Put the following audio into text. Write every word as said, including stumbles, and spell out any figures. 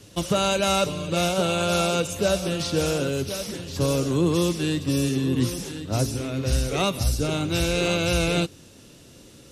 فلما استمشت فرو بگیری غزل رفسنه